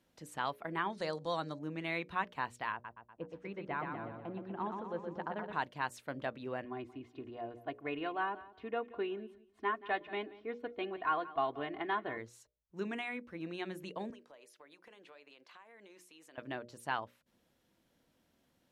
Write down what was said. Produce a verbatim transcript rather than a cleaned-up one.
to Self are now available on the Luminary podcast app. It's free to download, and you can also listen to other podcasts from W N Y C Studios like Radiolab, Two Dope Queens, Snap Judgment, Here's the Thing with Alec Baldwin, and others. Luminary Premium is the only place where you can enjoy the entire new season of Note to Self.